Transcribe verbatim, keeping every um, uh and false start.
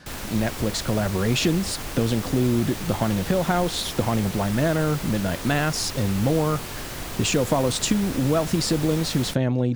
Netflix collaborations. Those include The Haunting of Hill House, The Haunting of Bly Manor, Midnight Mass, and more. The show follows two wealthy siblings whose family